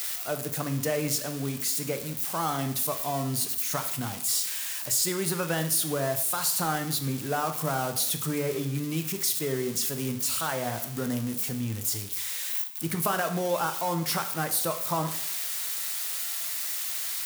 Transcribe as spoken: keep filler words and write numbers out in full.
over the coming days and weeks to get you primed for On's Track Nights, a series of events where fast times meet loud crowds to create a unique experience for the entire running community. You can find out more at on track nights dot com.